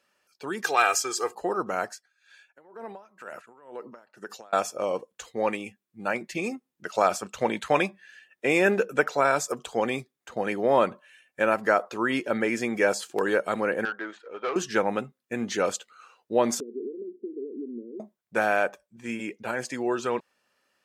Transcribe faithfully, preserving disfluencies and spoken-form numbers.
three classes of quarterbacks, and we're going to mock draft. We're going to look back to the class of twenty nineteen, the class of twenty twenty, and the class of twenty twenty-one. And I've got three amazing guests for you. I'm going to introduce those gentlemen in just one second. That the Dynasty Warzone